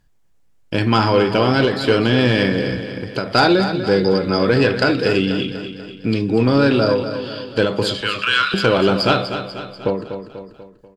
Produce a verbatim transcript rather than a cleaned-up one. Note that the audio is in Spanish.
Es más, ahorita van a elecciones estatales de gobernadores y alcaldes y ninguno de la, de la oposición real se va a lanzar. Por,